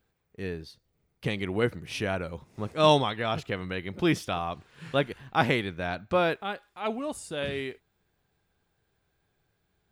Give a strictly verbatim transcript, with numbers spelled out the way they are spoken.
is can't get away from your shadow. I'm like, oh my gosh, Kevin Bacon, please stop. Like, I hated that. But I, I will say,